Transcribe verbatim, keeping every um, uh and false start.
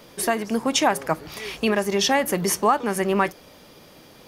усадебных участков. Им разрешается бесплатно занимать